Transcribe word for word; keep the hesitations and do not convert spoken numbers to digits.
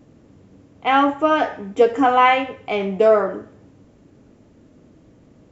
Alferd Jacalyn and Derl